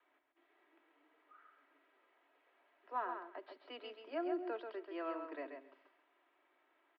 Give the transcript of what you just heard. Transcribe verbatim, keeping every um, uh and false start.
Влад, а четыре сделай то, что делал Грэнд.